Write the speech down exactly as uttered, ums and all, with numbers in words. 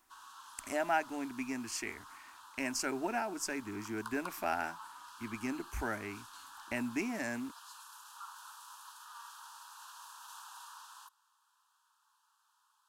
am I going to begin to share? And so what I would say do is you identify, you begin to pray, and then